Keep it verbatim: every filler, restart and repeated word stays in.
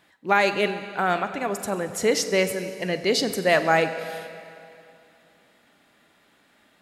Like, and um, I think I was telling Tish this, in, in addition to that, like,